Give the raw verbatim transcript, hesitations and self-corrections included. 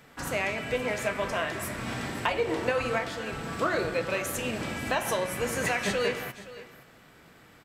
Say I have been here several times. I didn't know you actually brewed, but I see vessels. This is actually